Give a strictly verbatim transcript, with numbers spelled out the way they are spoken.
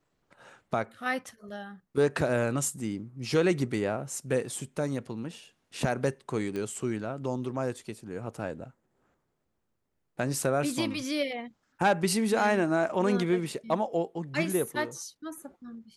Bak Haytalı. böyle ka- e, nasıl diyeyim? Jöle gibi ya. Be- sütten yapılmış. Şerbet koyuluyor suyla. Dondurmayla tüketiliyor Hatay'da. Bence seversin Bici onu. bici Ha bici bici mi? aynen ha. Onun gibi bir şey. Buradaki. Ama o, o Ay gülle yapılıyor. saçma sapan bir